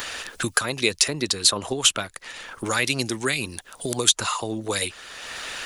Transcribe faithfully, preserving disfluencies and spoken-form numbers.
who kindly attended us on horseback, riding in the rain almost the whole way.